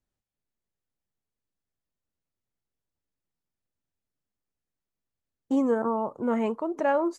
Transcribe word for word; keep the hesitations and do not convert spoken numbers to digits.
Y no, no has encontrado un